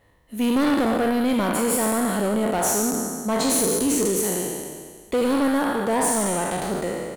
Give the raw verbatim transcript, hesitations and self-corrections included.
विमान कंपनीने माझे सामान हरवण्यापासून माझी सुट्टी सुरू झाली तेव्हा मला उदासवाणे वाटत होते.